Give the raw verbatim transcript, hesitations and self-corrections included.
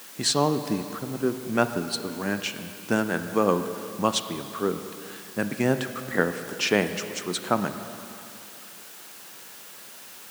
He saw that the primitive methods of ranching, then in vogue, must be improved, and began to prepare for the change which was coming.